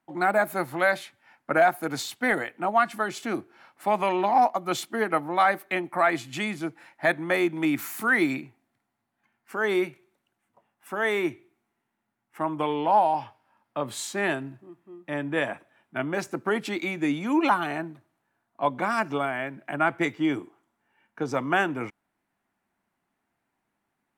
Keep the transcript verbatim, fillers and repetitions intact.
not after the flesh, but after the Spirit. Now watch verse two. For the law of the Spirit of life in Christ Jesus had made me free, free, free from the law of sin mm-hmm. and death. Now, Mister Preacher, either you lying or God lying, and I pick you, because Amanda's